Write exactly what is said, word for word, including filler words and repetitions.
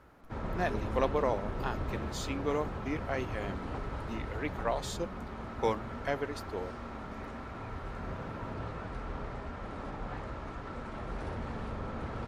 Nelly collaborò anche nel singolo "Here I Am" di Rick Ross con Avery Storm.